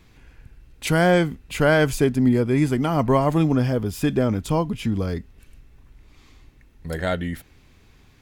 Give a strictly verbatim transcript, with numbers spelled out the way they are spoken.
Trav, Trav said to me the other day, he's like, nah, bro, I really want to have a sit down and talk with you. Like, like how do you?